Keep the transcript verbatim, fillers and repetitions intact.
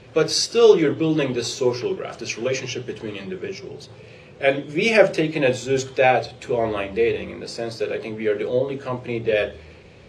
But still, you're building this social graph, this relationship between individuals. And we have taken at Zoosk that to online dating in the sense that I think we are the only company that